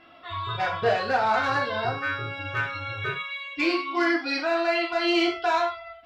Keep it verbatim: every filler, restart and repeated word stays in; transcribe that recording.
தீக்குள் விரலை வைத்தார்